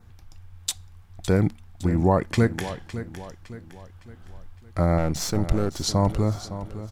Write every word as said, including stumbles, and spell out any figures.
Then we right click and simpler to sampler.